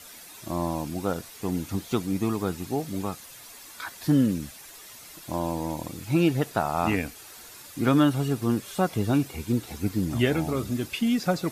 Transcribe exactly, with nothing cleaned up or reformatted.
어, 뭔가 좀 정치적 의도를 가지고 뭔가 같은 어, 행위를 했다. 예. 이러면 사실 그건 수사 대상이 되긴 되거든요. 예를 들어서 이제 피의 사실